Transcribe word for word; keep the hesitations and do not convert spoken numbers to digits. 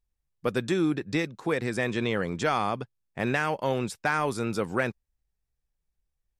But the dude did quit his engineering job and now owns thousands of rent